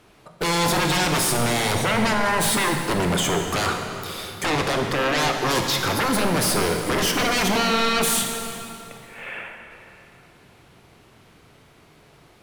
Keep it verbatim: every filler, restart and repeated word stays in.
えー、それじゃあですね、本番の数いってみましょうか。今日の担当は大地和夫さんです。よろしくお願いします。